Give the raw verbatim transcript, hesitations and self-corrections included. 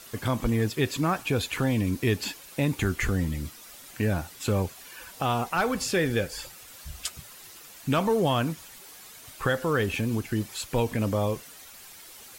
the company is. It's not just training, it's enter training. Yeah. So uh, I would say this. Number one, preparation, which we've spoken about